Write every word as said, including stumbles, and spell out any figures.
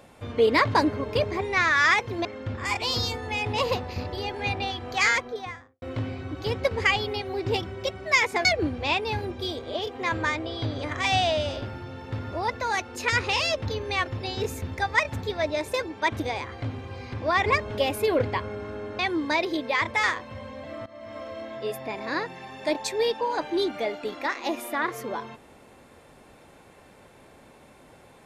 बिना पंखों के भरना आज मैं, अरे ये मैंने ये मैंने क्या किया। गिद्ध भाई ने मुझे कितना समझ, मैंने उनकी एक ना मानी। हाय, वो तो अच्छा है कि मैं अपने इस कवच की वजह से बच गया, वरना कैसे उड़ता, मैं मर ही जाता। इस तरह कछुए को अपनी गलती का एहसास हुआ।